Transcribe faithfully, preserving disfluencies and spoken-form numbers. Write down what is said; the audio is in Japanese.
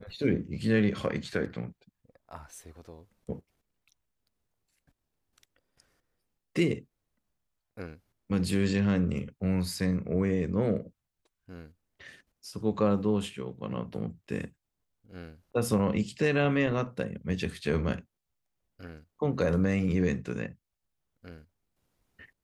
一人いきなり、はい、行きたいと思って。あ、そういうこと。で、うん。まあ、じゅうじはんに温泉おえの、うん。そこからどうしようかなと思って、うん。ただその行きたいラーメン屋があったんよ。めちゃくちゃうまい。うん。今回のメインイベントで。うん。